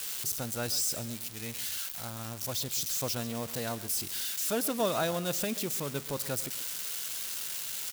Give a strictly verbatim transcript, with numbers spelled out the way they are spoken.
spędzać z Onigiri uh, właśnie przy tworzeniu tej audycji. First of all, I want to thank you for the podcast.